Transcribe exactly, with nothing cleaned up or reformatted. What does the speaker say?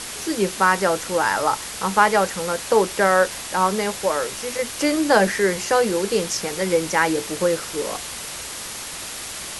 自己发酵出来了，然后发酵成了豆汁儿。然后那会儿其实真的是稍有点钱的人家也不会喝。